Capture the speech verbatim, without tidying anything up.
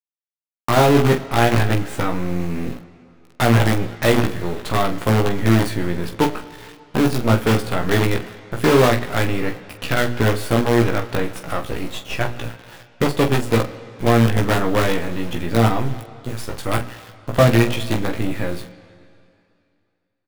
I'll admit I'm having some, I'm having a difficult time following who is who in this book. This is my first time reading it. I feel like I need a character summary that updates after each chapter. First off is the one who ran away and injured his arm. Yes, that's right. I find it interesting that he has